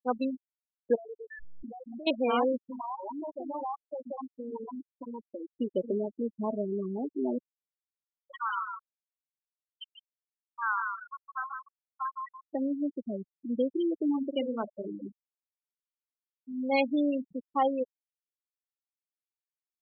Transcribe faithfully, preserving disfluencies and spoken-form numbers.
कभी है ठीक है, तुम्हें अपने घर रहना है तुम्हारे। तमीज नहीं सिखाई, देख रही हो तुम वहाँ पे कैसे बात कर रही हो। नहीं सिखाई।